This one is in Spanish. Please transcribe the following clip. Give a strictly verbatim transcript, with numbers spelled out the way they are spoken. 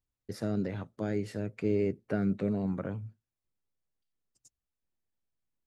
esa bandeja paisa que tanto nombran.